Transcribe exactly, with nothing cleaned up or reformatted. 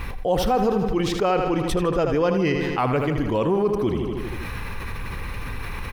অসাধারণ পরিষ্কার পরিচ্ছন্নতা দেওয়া নিয়ে আমরা কিন্তু গর্ববোধ করি।